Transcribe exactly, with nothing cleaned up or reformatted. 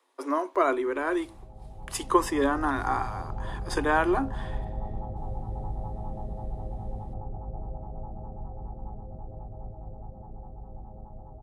¿no? Para liberar, y si consideran a, a acelerarla.